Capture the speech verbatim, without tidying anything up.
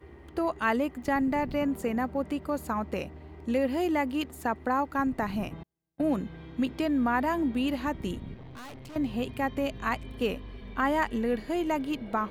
ᱛᱚ ᱟᱞᱮᱠᱡᱟᱱᱰᱟᱨ ᱨᱮᱱ ᱥᱮᱱᱟᱯᱚᱛᱤ ᱠᱚ ᱥᱟᱣᱛᱮ ᱞᱟᱹᱲᱦᱟᱹᱭ ᱞᱟᱹᱜᱤᱫ ᱥᱟᱯᱲᱟᱣ ᱠᱟᱱ ᱛᱟᱦᱮᱸ ᱩᱱ ᱢᱤᱫᱴᱮᱱ ᱢᱟᱨᱟᱝ ᱵᱤᱨ ᱦᱟᱹᱛᱤ ᱟᱡ ᱴᱷᱮᱱ ᱦᱮᱡ ᱠᱟᱛᱮ ᱟᱡ ᱜᱮ ᱟᱭᱟᱜ ᱞᱟᱹᱲᱦᱟᱹᱭ ᱞᱟᱹᱜᱤᱫ ᱵᱟᱦᱚ